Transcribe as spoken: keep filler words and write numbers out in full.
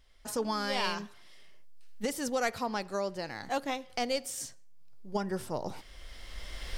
glass of wine. Yeah. This is what I call my girl dinner. Okay. And it's wonderful.